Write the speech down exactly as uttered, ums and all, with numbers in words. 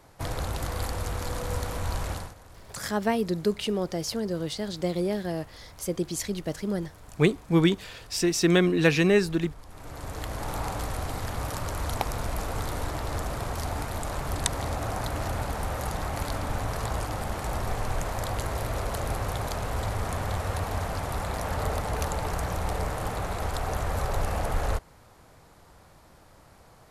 Travail de documentation et de recherche derrière euh, cette épicerie du patrimoine. Oui, oui, oui. C'est, c'est même la genèse de l'épicerie.